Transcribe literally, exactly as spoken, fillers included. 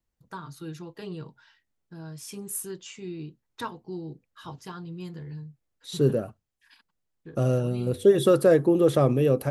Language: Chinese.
大，所以说更有呃心思去照顾好家里面的人。是的。呃，所以说在工作上没有太